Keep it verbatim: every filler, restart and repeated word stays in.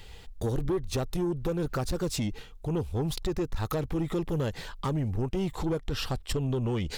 Corbett জাতীয় উদ্যানের কাছাকাছি কোনো হোমস্টেতে থাকার পরিকল্পনায় আমি মোটেই খুব একটা স্বাচ্ছন্দ্য নই।